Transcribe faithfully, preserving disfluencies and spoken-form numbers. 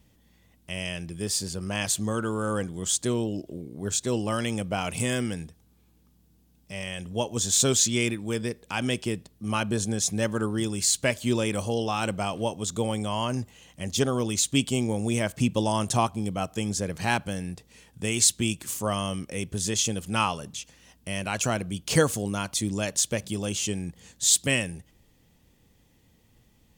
And this is a mass murderer, and we're still we're still learning about him and and what was associated with it. I make it my business never to really speculate a whole lot about what was going on. And generally speaking, when we have people on talking about things that have happened, they speak from a position of knowledge. And I try to be careful not to let speculation spin.